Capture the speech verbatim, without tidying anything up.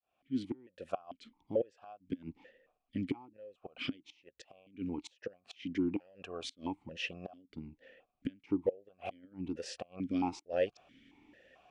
She was very devout, always had been, and God knows what heights she attained and what strength she drew down to herself when she knelt and bent her golden hair into the stained glass light.